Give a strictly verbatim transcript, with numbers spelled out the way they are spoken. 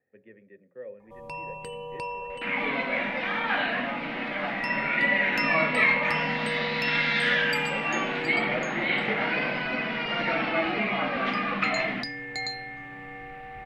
but giving didn't grow, and we didn't see that. Giving did grow.